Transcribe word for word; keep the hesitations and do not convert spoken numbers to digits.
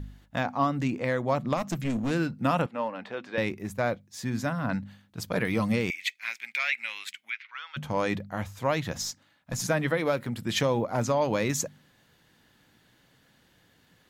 uh, on the air. What lots of you will not have known until today is that Suzanne, despite her young age, has been diagnosed with rheumatoid arthritis. Uh, Suzanne, you're very welcome to the show as always.